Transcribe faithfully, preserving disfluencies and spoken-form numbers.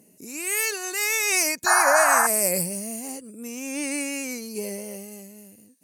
You lifted me, yeah.